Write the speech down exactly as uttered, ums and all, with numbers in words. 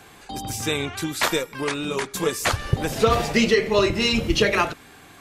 It's the same two-step with a little twist. What's up? It's D J Pauly D. You're checking out the